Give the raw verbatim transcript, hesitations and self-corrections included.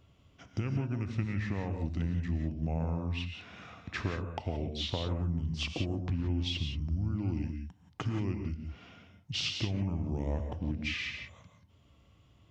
Then we're going to finish off with Angel of Mars, a track called Siren and Scorpio, some really good stoner rock, which